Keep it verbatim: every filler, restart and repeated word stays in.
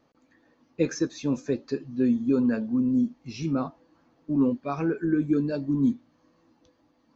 Exception faite de Yonaguni-jima où l'on parle le yonaguni.